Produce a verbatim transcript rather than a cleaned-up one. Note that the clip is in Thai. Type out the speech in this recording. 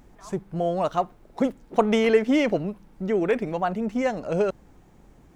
สิบโมงเหรอครับคุยพอดีเลยพี่ผมอยู่ได้ถึงประมาณเที่ยงเออ